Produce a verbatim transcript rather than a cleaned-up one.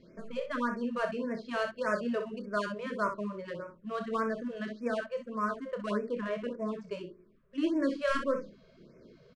तेज आदीन बादीन नशियात के आदि लोगों की तादाद में इजाफा होने लगा। नौजवान नस्ल नशियात के इस्तेमाल से तबाही के ढाए पर पहुंच गई। प्लीज नशियात को